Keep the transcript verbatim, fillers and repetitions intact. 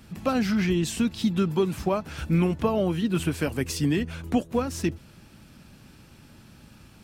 Pas juger ceux qui, de bonne foi, n'ont pas envie de se faire vacciner. Pourquoi c'est